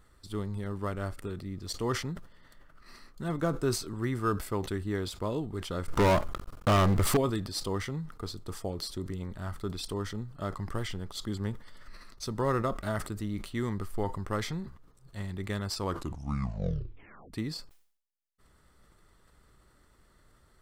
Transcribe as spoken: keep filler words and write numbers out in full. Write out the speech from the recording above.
doing here right after the distortion. And I've got this reverb filter here as well, which I've brought um, before the distortion, because it defaults to being after distortion, uh, compression, excuse me. So brought it up after the E Q and before compression, and again I selected reverb these.